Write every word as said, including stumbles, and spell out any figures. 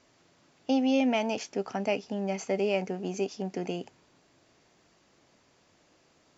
A V A managed to contact him yesterday and to visit him today